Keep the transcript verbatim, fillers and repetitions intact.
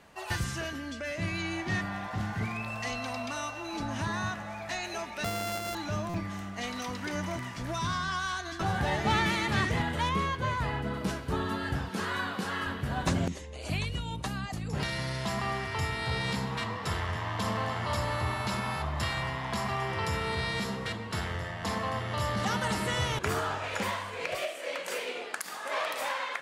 Listen, baby, ain't no mountain high, ain't no valley low, ain't no river wide enough, ain't nobody. Y'all better sing.